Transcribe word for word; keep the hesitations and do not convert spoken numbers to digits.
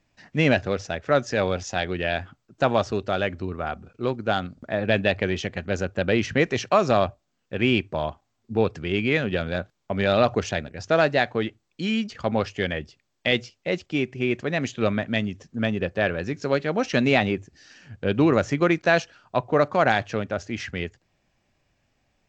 Németország, Franciaország ugye tavasz óta a legdurvább lockdown rendelkezéseket vezette be ismét, és az a répa bot végén, ugye, ami a lakosságnak ezt eladják, hogy így, ha most jön egy egy, egy-két hét, vagy nem is tudom mennyit, mennyire tervezik, szóval ha most jön néhány hét durva szigorítás, akkor a karácsonyt azt ismét